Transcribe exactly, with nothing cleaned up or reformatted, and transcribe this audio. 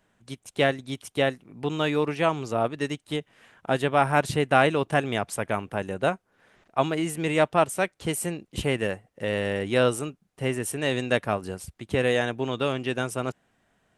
Git gel git gel. Bununla yoracağımız abi. Dedik ki acaba her şey dahil otel mi yapsak Antalya'da? Ama İzmir yaparsak kesin şeyde e, Yağız'ın teyzesinin evinde kalacağız. Bir kere yani bunu da önceden sana